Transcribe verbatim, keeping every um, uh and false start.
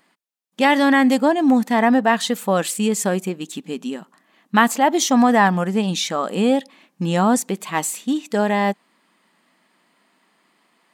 گردانندگان محترم بخش فارسی سایت ویکی‌پدیا، مطلب شما در مورد این شاعر نیاز به تصحیح دارد